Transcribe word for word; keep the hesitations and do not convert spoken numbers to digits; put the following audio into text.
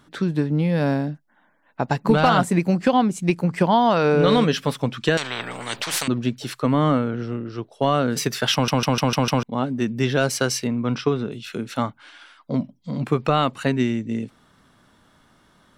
tous devenus... Euh... Ah, pas copains, bah, hein, c'est des concurrents, mais c'est des concurrents... Euh... Non, non, mais je pense qu'en tout cas, on a tous un objectif commun, euh, je, je crois, c'est de faire changer, changer, changer, changer, changer. Ouais, d- déjà, ça, c'est une bonne chose. Il faut, enfin, on ne peut pas, après, des... des...